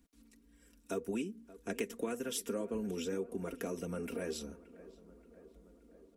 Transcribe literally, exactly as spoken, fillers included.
Avui, aquest quadre es troba al Museu Comarcal de Manresa.